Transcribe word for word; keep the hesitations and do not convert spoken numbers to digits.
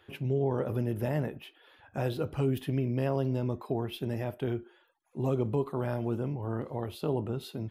more of an advantage as opposed to me mailing them a course and they have to lug a book around with them or, or a syllabus. And